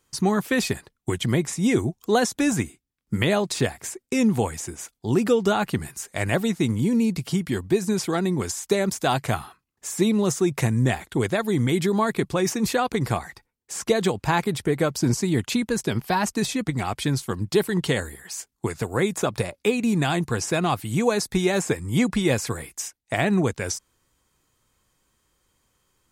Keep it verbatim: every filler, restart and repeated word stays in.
more efficient, which makes you less busy. Mail checks, invoices, legal documents, and everything you need to keep your business running with Stamps dot com. Seamlessly connect with every major marketplace and shopping cart. Schedule package pickups and see your cheapest and fastest shipping options from different carriers, with rates up to eighty-nine percent off U S P S and U P S rates. And with this